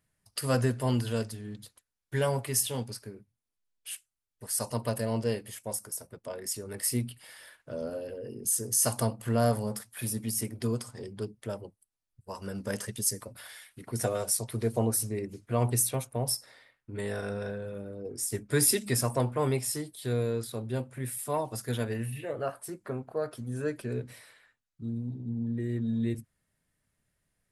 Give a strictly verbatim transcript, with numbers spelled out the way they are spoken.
Tout va dépendre déjà du, du plat en question, parce que je- pour certains plats thaïlandais, et puis je pense que ça peut pareil aussi au Mexique, euh, c'est- certains plats vont être plus épicés que d'autres, et d'autres plats vont voire même pas être épicés, quoi. Du coup, ça va surtout dépendre aussi des, des plats en question, je pense. Mais euh, c'est possible que certains plats au Mexique euh, soient bien plus forts, parce que j'avais vu un article comme quoi qui disait que les, les